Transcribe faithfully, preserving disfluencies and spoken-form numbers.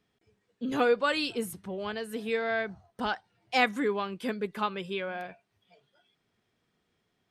Nobody is born as a hero, but everyone can become a hero.